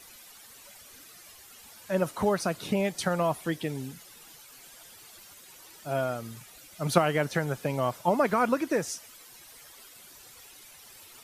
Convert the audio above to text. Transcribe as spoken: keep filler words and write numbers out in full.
And of course, I can't turn off freaking... Um, I'm sorry, I got to turn the thing off. Oh my God, look at this.